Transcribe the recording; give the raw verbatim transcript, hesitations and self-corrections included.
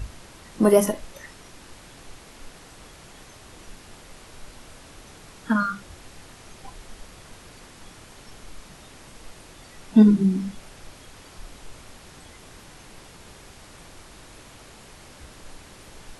मुझे ऐसा लगता है। हाँ। हम्म।